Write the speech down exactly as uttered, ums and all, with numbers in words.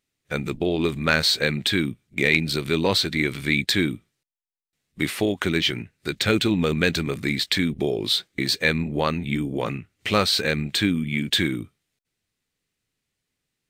and the ball of mass m two gains a velocity of v two. Before collision, the total momentum of these two balls is m one u one plus m two u two.